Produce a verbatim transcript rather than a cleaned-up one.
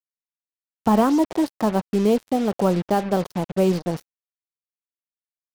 Paràmetres que defineixen la qualitat dels serveis de